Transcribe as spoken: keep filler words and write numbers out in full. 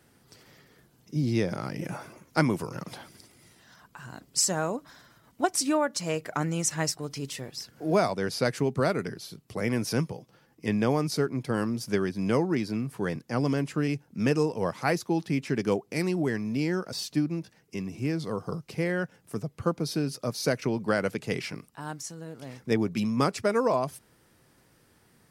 Yeah, yeah. I move around. Uh, so, what's your take on these high school teachers? Well, they're sexual predators, plain and simple. In no uncertain terms, there is no reason for an elementary, middle, or high school teacher to go anywhere near a student in his or her care for the purposes of sexual gratification. Absolutely. They would be much better off